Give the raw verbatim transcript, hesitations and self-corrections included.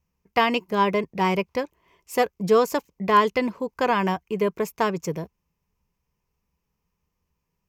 Botanic garden director sir Joseph Dalton ഹൂക്കറാണ് ഇത് പ്രസ്താവിച്ചത്.